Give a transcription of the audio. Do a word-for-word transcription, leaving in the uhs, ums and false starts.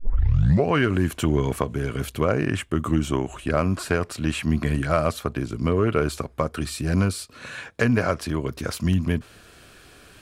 Moje lief zu auf B R F zwei. Ich begrüße auch ganz herzlich Miguel Jaas für diese Möhe. Da ist auch Patrice Jennes. Und der hat sie auch Jasmin mit.